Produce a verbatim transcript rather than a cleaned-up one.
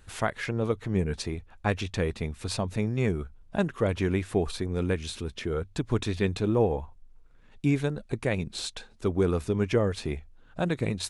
faction of a community agitating for something new and gradually forcing the legislature to put it into law, even against the will of the majority and against